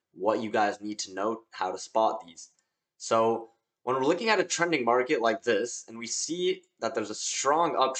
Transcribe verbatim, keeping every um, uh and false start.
what you guys need to know how to spot these. So when we're looking at a trending market like this, and we see that there's a strong uptrend